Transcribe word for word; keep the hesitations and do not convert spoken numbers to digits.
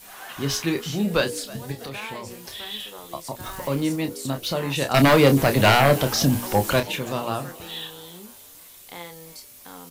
Jestli vůbec by to šlo. O, oni mi napsali, že ano, jen tak dál, tak jsem pokračovala.